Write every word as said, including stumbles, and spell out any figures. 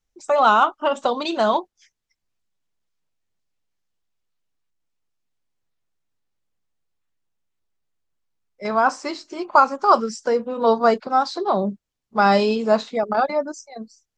Sei lá, eu sou um meninão. Eu assisti quase todos. Teve um novo aí que eu não acho, não. Mas achei a maioria dos filmes.